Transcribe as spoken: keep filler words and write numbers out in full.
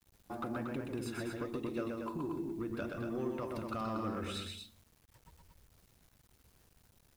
connected this hypothetical coup with the revolt of the Carvers.